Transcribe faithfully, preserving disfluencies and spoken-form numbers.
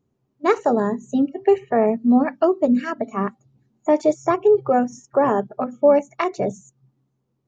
"Nephila" seem to prefer more open habitat, such as second-growth scrub or forest edges.